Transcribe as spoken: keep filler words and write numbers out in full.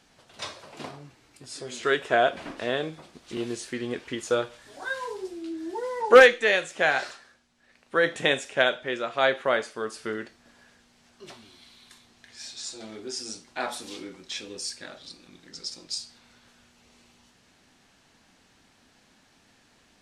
It's our stray cat, and Ian is feeding it pizza. Breakdance cat! Breakdance cat pays a high price for its food. So this is absolutely the chillest cat in existence.